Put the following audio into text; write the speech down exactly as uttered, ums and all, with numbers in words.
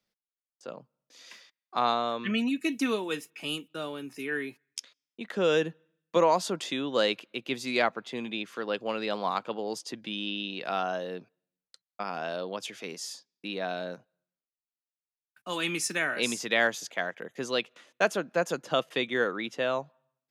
So, um, I mean, you could do it with paint, though, in theory. You could, but also, too, like, it gives you the opportunity for, like, one of the unlockables to be, uh, uh, what's her face? The, uh... Oh, Amy Sedaris. Amy Sedaris' character. Because, like, that's a, that's a tough figure at retail.